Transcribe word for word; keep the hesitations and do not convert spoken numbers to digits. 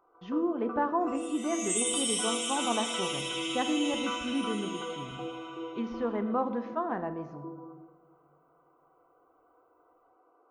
jour, les parents décidèrent de laisser les enfants dans la forêt, car il n'y avait plus de nourriture. Ils seraient morts de faim à la maison.